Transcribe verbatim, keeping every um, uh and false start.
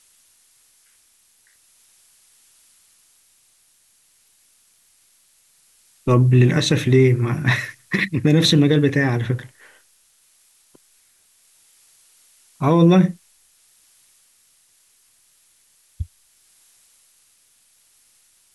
طب للأسف ليه ما ده نفس المجال بتاعي على فكرة. اه والله.